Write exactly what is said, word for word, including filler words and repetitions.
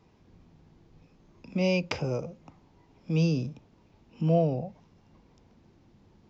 make me more